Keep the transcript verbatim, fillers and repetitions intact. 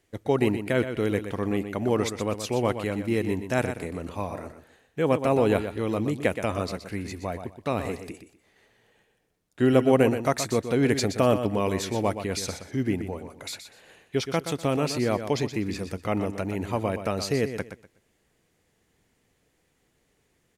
ja kodin käyttöelektroniikka muodostavat Slovakian viennin tärkeimmän haaran. Ne ovat aloja, joilla mikä tahansa kriisi vaikuttaa heti. Kyllä vuoden kaksituhattayhdeksän taantuma oli Slovakiassa hyvin voimakas. Jos katsotaan asiaa positiiviselta kannalta, niin havaitaan se, että